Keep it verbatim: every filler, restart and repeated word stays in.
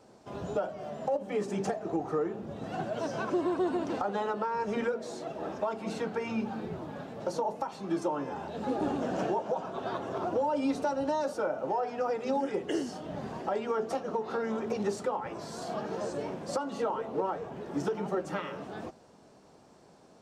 But obviously technical crew. And then a man who looks like he should be a sort of fashion designer. What, what, why are you standing there, sir? Why are you not in the audience? Are you a technical crew in disguise? Sunshine, right. He's looking for a tan.